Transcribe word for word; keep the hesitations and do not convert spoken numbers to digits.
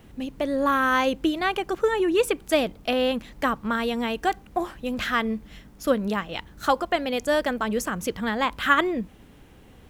ไม่เป็นไรปีหน้าแกก็เพิ่งอายุยี่สิบเจ็ดเองกลับมายังไงก็โอ้ยังทันส่วนใหญ่อะเขาก็เป็นเมเนเจอร์กันตอนอายุสามสิบทั้งนั้นแหละทัน